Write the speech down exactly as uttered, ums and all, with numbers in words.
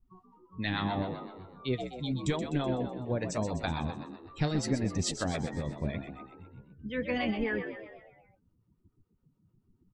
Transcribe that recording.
Now, if you don't know what it's all about, Kelly's going to describe it real quick. You're going to hear